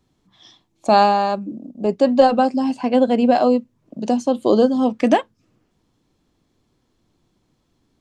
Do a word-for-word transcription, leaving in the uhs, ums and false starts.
فبتبدأ بقى تلاحظ حاجات غريبة قوي بتحصل في اوضتها وكده.